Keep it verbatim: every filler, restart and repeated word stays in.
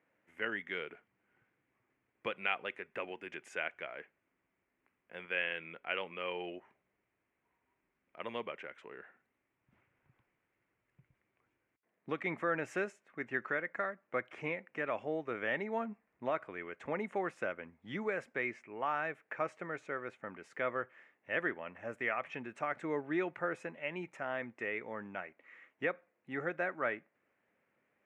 very good, but not like a double-digit sack guy. And then I don't know. I don't know about Jack Sawyer. Looking for an assist with your credit card, but can't get a hold of anyone? Luckily, with twenty-four seven U S-based live customer service from Discover, everyone has the option to talk to a real person anytime, day or night. Yep, you heard that right.